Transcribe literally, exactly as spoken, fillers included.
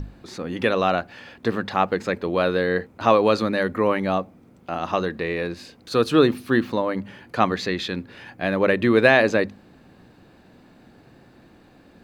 So you get a lot of different topics like the weather, how it was when they were growing up, uh, how their day is. So it's really free-flowing conversation. And what I do with that is I